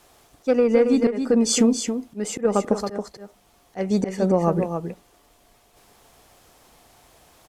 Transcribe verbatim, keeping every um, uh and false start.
Quel est l'avis de la commission, monsieur le rapporteur? Avis défavorable.